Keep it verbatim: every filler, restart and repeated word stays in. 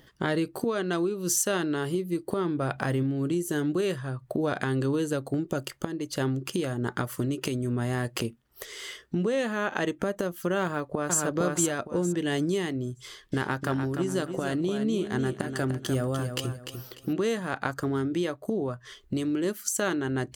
Alikuwa na wivu sana hivi kwamba alimuuliza mbweha kuwa angeweza kumpa kipande cha mkia na afunike nyuma yake. Mbweha alipata furaha kwa sababu ya ombi la nyani na akamuuliza kwa nini anataka mkia wake. Mbweha akamwambia kuwa ni mrefu sana na